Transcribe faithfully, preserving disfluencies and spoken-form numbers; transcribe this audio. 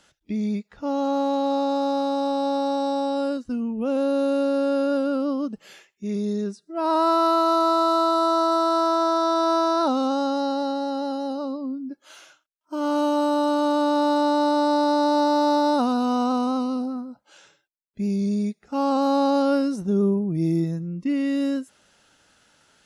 because the world is round. Ah, because the wind is